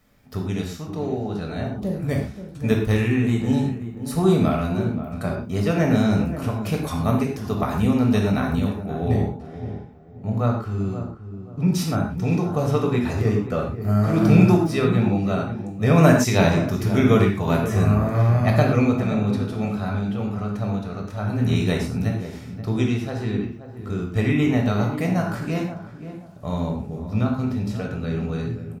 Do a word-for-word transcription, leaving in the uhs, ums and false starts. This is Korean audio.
독일의 수도잖아요. 네. 네. 근데 베를린이 소위 말하는, 그러니까 예전에는 그렇게 관광객들도 많이 오는 데는 아니었고, 네. 뭔가 그 음침한 동독과 서독이 갈려있던, 아. 그리고 동독 지역엔 뭔가 네오나치가 아직도 두글거릴 것 같은, 아. 약간 그런 것 때문에 뭐 저쪽은 가면 좀 그렇다 뭐 저렇다 하는 얘기가 있었는데, 독일이 사실 그 베를린에다가 꽤나 크게 어 뭐 문화 콘텐츠라든가 이런 거에